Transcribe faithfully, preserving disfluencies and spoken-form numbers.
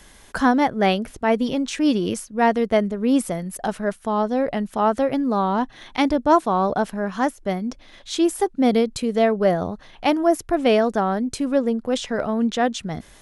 come at length by the entreaties rather than the reasons of her father and father-in-law, and above all of her husband, she submitted to their will, and was prevailed on to relinquish her own judgment.